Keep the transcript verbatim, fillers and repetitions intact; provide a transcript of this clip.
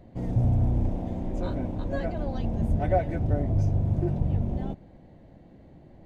It's okay. I'm not gonna like this. I got good brakes.